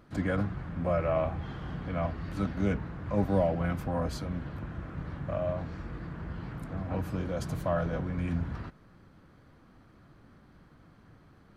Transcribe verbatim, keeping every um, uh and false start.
together, but uh, you know, it's a good overall win for us, and uh, you know, hopefully that's the fire that we need.